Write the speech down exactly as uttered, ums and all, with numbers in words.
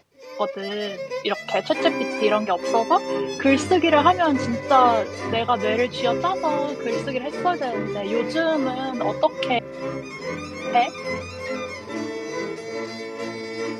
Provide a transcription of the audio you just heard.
거든. 이렇게 챗지피티 이런 게 없어서 글쓰기를 하면 진짜 내가 뇌를 쥐어짜서 글쓰기를 했어야 되는데 요즘은 어떻게 해?